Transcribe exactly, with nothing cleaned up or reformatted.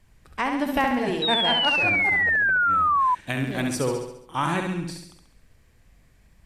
And the family of that show. Yeah. And, yeah. and so I hadn't